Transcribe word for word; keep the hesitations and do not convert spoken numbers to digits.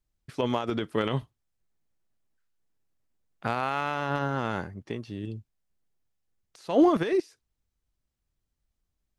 inflamada depois, não? Ah, entendi. Só uma vez?